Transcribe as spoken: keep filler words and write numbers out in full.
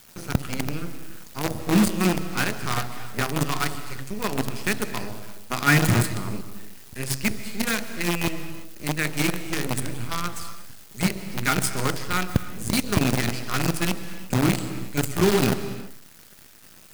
Vertretung auch unseren Alltag, ja unsere Architektur, unseren Städtebau beeinflusst haben. Es gibt hier in, in der Gegend hier im Südharz, wie in ganz Deutschland, Siedlungen, die entstanden sind durch Geflohene.